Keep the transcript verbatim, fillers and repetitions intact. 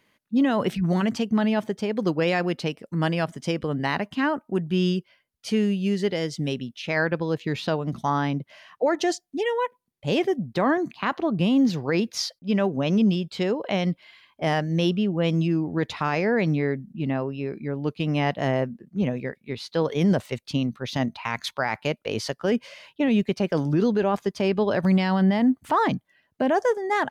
You know, if you want to take money off the table, the way I would take money off the table in that account would be to use it as maybe charitable if you're so inclined, or just, you know what, pay the darn capital gains rates, you know, when you need to. And uh, maybe when you retire and you're, you know, you're, you're looking at, uh, you know, you're, you're still in the fifteen percent tax bracket, basically, you know, you could take a little bit off the table every now and then. Fine. But other than that,